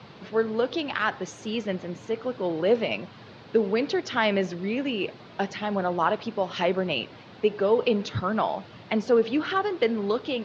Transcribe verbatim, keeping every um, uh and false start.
if we're looking at the seasons and cyclical living, the winter time is really a time when a lot of people hibernate. They go internal. And so if you haven't been looking